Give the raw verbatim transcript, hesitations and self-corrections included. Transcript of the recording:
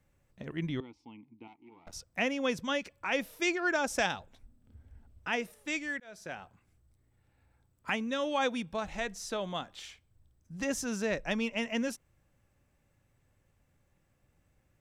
at indie wrestling dot U S. Anyways, Mike, I figured us out. I figured us out. I know why we butt heads so much. This is it. I mean, and, and this...